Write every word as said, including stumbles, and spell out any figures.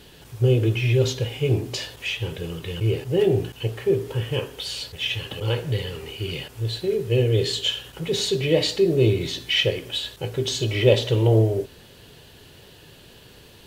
Maybe just a hint of shadow down here. Then I could perhaps shadow right down here. You see, various, I'm just suggesting these shapes. I could suggest a long